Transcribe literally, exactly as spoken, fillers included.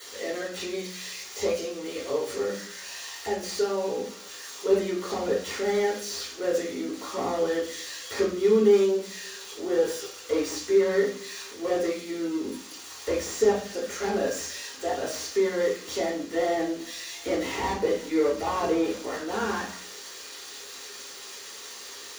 energy taking me over. And so whether you call it trance, whether you call it communing with a spirit, whether you accept the premise that a spirit can then inhabit your body or not,